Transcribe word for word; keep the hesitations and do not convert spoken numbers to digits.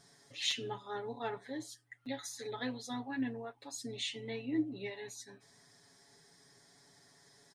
Mi ad kecmeɣ ɣer uɣerbaz, lliɣ selleɣ i uẓawan n waṭas n yicennayen gar-asen.